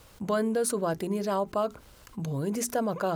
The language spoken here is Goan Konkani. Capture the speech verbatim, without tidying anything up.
बंद सुवातींनी रावपाक भंय दिसता म्हाका.